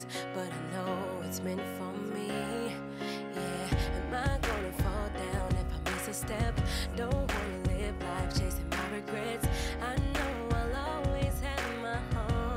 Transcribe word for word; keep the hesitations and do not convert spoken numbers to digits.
but I know it's meant for me. Yeah, am I gonna fall down if I miss a step? Don't wanna live life chasing my regrets. I know